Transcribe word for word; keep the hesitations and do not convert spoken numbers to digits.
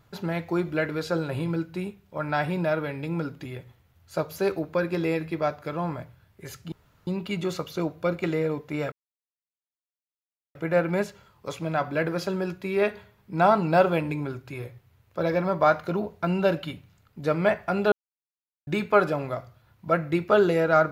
इसमें कोई blood vessel नहीं मिलती और ना ही नर्व एंडिंग मिलती है। सबसे ऊपर के लेयर की बात कर रहा हूँ मैं। स्किन की जो सबसे ऊपर की लेयर होती है एपिडर्मिस, उसमें ना ब्लड वेसल मिलती है ना नर्व एंडिंग मिलती है। पर अगर मैं बात करूँ अंदर की, जब मैं अंदर डीपर जाऊँगा, बट डीपर लेयर आर